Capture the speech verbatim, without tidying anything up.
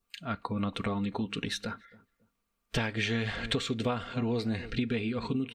ako naturálny kulturista. Takže to sú dva rôzne príbehy o